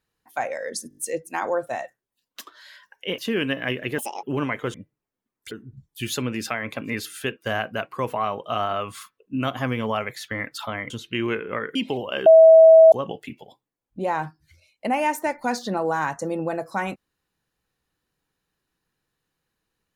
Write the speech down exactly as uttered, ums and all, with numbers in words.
fires. It's it's not worth it. it too, and I, I guess one of my questions: do some of these hiring companies fit that that profile of not having a lot of experience hiring, just be with or people level people? Yeah, and I ask that question a lot. I mean, when a client